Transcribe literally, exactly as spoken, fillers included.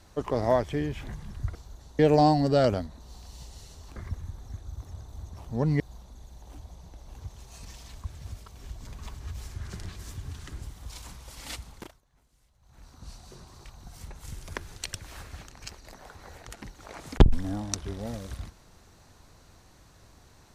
Work with horses. Get along without them. Wouldn't get now as he was.